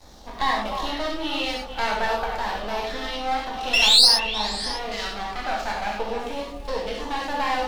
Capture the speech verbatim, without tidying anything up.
อ่าเดี๋ยวพี่ก็มีอ่าใบประกาศไว้ให้ว่าโอเครับงานมาให้นะคะถ้าเราสามารถปลูกที่อื่นได้สบาย